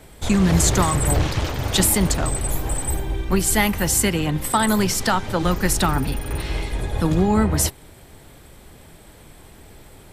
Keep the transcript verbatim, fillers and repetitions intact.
Human stronghold, Jacinto. We sank the city and finally stopped the Locust army. The war was